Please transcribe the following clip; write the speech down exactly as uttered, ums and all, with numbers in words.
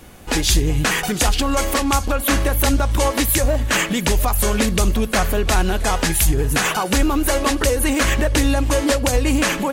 péché. Si m'cherche l'autre femme après le sous-tête, ça m'da trop vicieux. Li go façon li bam tout à fait le pan capricieuse. Ah oui, mademoiselle bon plaisir, depuis le premier welly.